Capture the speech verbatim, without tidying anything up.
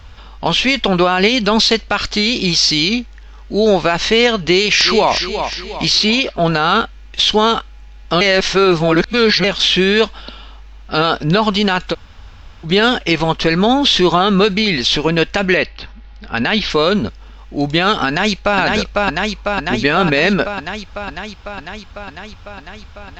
Ensuite, on doit aller dans cette partie ici, où on va faire des choix. Ici, on a soit un P F E vont le gère sur un ordinateur, ou bien éventuellement sur un mobile, sur une tablette, un iPhone, ou bien un iPad, un iPad, un iPad, ou bien même